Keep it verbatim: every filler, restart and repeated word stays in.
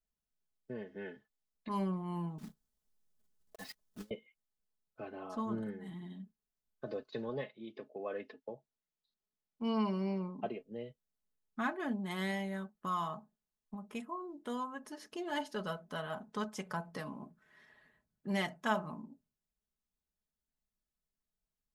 うんううんうん。ん。ね。だから、そうだうん。ね。まあ、どっちもね、いいとこ悪いとこうんうあん。るよね。あるね、やっぱ。もう基本動物好きな人だったら、どっち飼っても、ね、多分